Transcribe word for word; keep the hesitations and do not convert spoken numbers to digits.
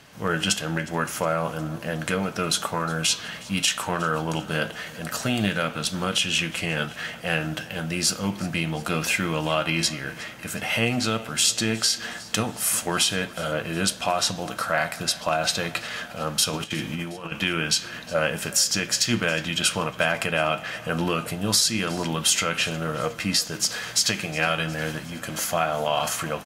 or just emery board file, and, and go at those corners, each corner a little bit, and clean it up as much as you can, and, and these open beam will go through a lot easier. If it hangs up or sticks, don't force it. Uh, it is possible to crack this plastic, um, so what you, you want to do is, uh, if it sticks too bad, you just want to back it out and look, and you'll see a little obstruction or a piece that's sticking out in there that you can file off real